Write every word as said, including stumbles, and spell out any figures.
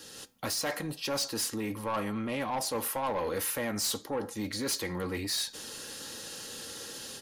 A second Justice League volume may also follow if fans support the existing release.